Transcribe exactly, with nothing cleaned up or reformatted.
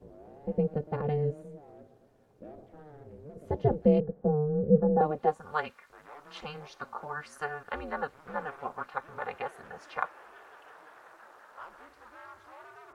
I think that that is such a big thing, even though it doesn't, like, change the course of, I mean, none of, none of what we're talking about, I guess, in this chapter